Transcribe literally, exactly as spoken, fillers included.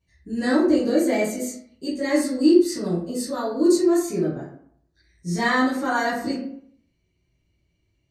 Não tem dois S's e traz o Y em sua última sílaba. Já no falar africano,